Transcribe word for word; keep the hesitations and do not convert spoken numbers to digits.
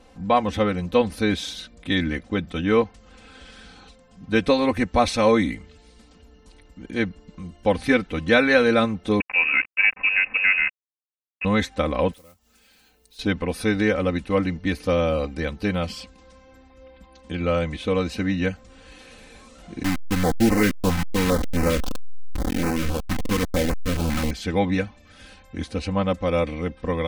Vamos a ver entonces qué le cuento yo de todo lo que pasa hoy. Eh, por cierto, ya le adelanto, no está la otra. Se procede a la habitual limpieza de antenas en la emisora de Sevilla, eh, como ocurre con todas las eh, emisoras de Segovia esta semana, para reprogramar